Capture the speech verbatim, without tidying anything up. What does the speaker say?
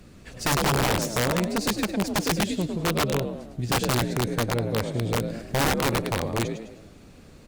centrum miasta i to jest taką specyficzną pogodę, bo widzę się na niektórych kadrach właśnie, że nie ma reklamy.